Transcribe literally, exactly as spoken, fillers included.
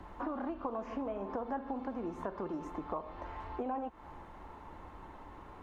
un riconoscimento dal punto di vista turistico. In ogni